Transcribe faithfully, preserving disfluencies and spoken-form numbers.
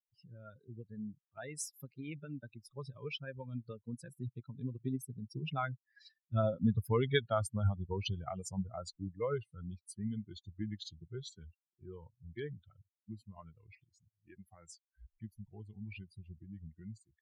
äh, über den Preis vergeben. Da gibt es große Ausschreibungen. Der grundsätzlich bekommt immer der Billigste den Zuschlag. Äh, mit der Folge, dass nachher die Baustelle alles andere als gut läuft, weil nicht zwingend ist der Billigste der Beste. Eher im Gegenteil. Muss man auch nicht ausschließen. Jedenfalls gibt es einen großen Unterschied zwischen billig und günstig.